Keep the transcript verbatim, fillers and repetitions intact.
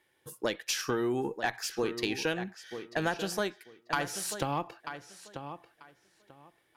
like true like, exploitation. True exploitation and that just like I stop I stop I stop